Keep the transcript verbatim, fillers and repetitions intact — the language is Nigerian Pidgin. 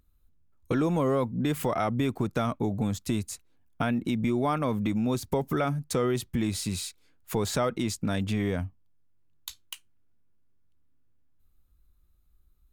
Olomorok dey for Abeokuta, Ogun State, and e be one of the most popular tourist places for southeast Nigeria.